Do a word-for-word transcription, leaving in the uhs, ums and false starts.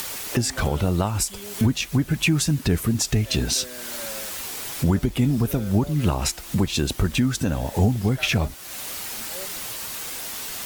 is called a last, which we produce in different stages. We begin with a wooden last, which is produced in our own workshop.